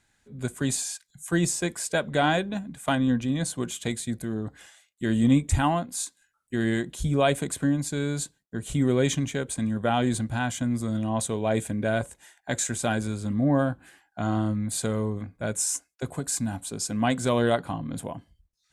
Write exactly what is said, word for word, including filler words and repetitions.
the free free six-step guide to finding your genius, which takes you through your unique talents, your key life experiences, your key relationships, and your values and passions, and then also life and death, exercises, and more. Um, so that's the quick synopsis, and mike zeller dot com as well.